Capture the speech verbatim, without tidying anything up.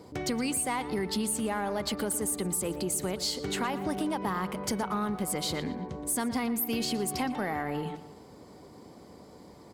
To reset your G C R electrical system safety switch, try flicking it back to the on position. Sometimes the issue is temporary.